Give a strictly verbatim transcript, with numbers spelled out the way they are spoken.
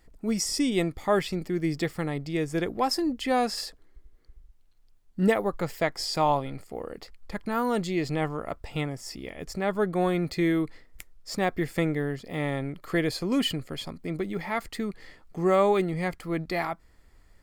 we see in parsing through these different ideas that it wasn't just network effects solving for it. Technology is never a panacea. It's never going to snap your fingers and create a solution for something, but you have to grow and you have to adapt.